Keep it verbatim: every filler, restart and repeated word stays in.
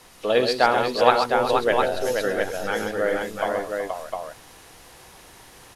Flows down, flows down to river, through mangrove, mangrove, forest.